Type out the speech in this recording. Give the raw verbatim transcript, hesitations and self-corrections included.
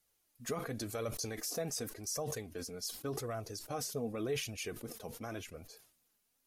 Drucker developed an extensive consulting business built around his personal relationship with top management.